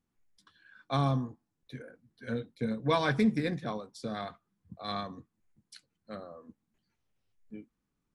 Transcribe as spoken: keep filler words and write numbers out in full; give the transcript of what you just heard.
Um, to, to, to, well, I think the Intel, it's, uh, um, um,